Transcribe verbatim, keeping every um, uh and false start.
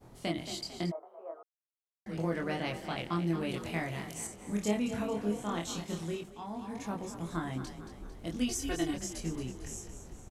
finished and board a red-eye flight on their way to paradise, where Debbie probably thought she could leave all her troubles behind, at least for the next two weeks.